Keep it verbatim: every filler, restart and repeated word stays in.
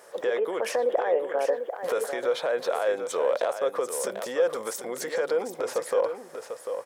Ja gut, wahrscheinlich allen gerade. Das geht wahrscheinlich allen so. Erstmal kurz zu dir, du bist Musikerin, das hast du auch.